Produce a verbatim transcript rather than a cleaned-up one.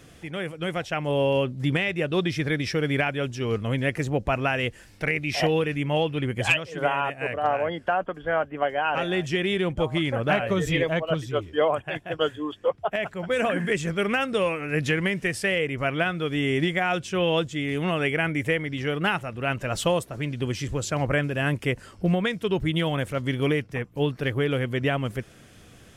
Noi, noi facciamo di media dodici tredici ore di radio al giorno, quindi non è che si può parlare tredici eh. ore di moduli, perché sennò eh, ci esatto, viene, ecco, bravo. Ogni tanto bisogna divagare, alleggerire un pochino, no, dai. È così, è così. Mi sembra giusto. Ecco, però invece tornando leggermente seri, parlando di, di calcio, oggi uno dei grandi temi di giornata durante la sosta, quindi dove ci possiamo prendere anche un momento d'opinione, fra virgolette, oltre quello che vediamo effettivamente